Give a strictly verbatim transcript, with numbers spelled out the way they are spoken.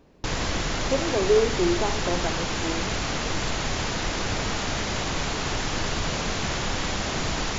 Show me the way to Zhangde Primary School.